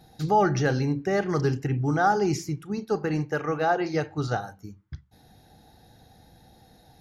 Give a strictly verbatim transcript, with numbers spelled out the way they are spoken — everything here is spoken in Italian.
Svolge all'interno del tribunale istituito per interrogare gli accusati.